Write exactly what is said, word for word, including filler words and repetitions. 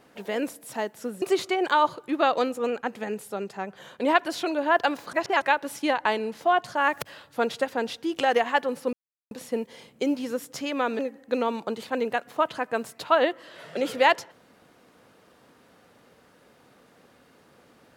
Adventszeit zu sehen. Sie stehen auch über unseren Adventssonntagen. Und ihr habt es schon gehört, am Freitag gab es hier einen Vortrag von Stefan Stiegler, der hat uns so ein bisschen in dieses Thema mitgenommen und ich fand den Vortrag ganz toll. Und ich werde